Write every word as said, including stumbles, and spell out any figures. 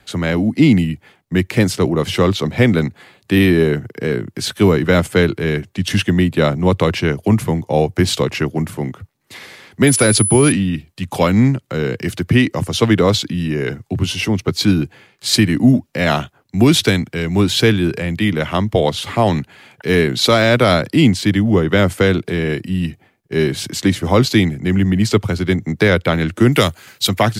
som er uenige med kansler Olaf Scholz om handlen. Det øh, skriver i hvert fald øh, de tyske medier Norddeutsche Rundfunk og Westdeutsche Rundfunk. Mens der altså både i de grønne, øh, F D P, og for så vidt også i øh, oppositionspartiet C D U er modstand øh, mod salget af en del af Hamborgs havn, øh, så er der en C D U'er i hvert fald øh, i øh, Slesvig-Holsten, nemlig ministerpræsidenten der, Daniel Günther, som faktisk